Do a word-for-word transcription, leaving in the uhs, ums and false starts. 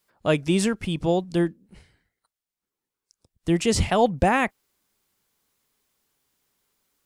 Like, these are people, they're they're just held back